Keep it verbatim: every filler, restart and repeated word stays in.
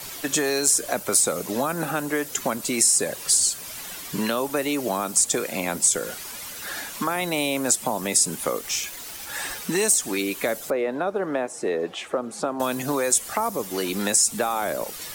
Messages, episode one hundred twenty-six. Nobody wants to answer. My name is Paul Mason Foch. This week I play another message from someone who has probably misdialed.